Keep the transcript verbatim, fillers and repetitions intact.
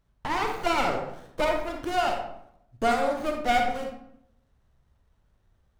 Also, don't forget, Bones and Bubbly